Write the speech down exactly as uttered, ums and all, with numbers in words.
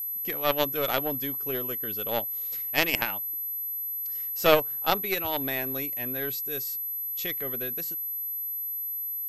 I won't do it. I won't do clear liquors at all. Anyhow, so I'm being all manly, and there's this chick over there. This is